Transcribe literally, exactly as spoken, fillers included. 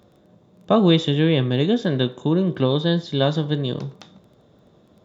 Parkway Surgery America Centre Cooling Close and Silas Avenue